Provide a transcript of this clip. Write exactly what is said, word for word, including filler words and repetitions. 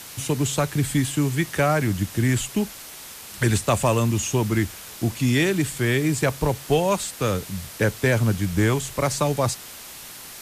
sobre o sacrifício vicário de Cristo. Ele está falando sobre o que ele fez e a proposta eterna de Deus para a salvação